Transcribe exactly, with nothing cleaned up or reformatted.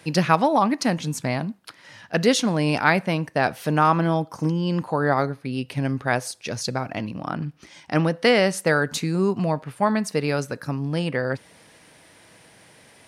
need to have a long attention span. Additionally, I think that phenomenal, clean choreography can impress just about anyone. And with this, there are two more performance videos that come later.